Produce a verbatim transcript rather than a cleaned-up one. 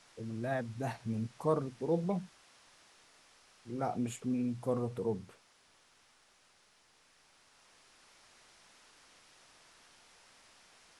اللاعب ده من قارة أوروبا؟ لا، مش من قارة أوروبا.